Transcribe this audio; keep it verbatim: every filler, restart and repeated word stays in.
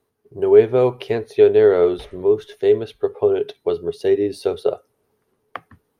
Nuevo Cancionero's most famous proponent was Mercedes Sosa.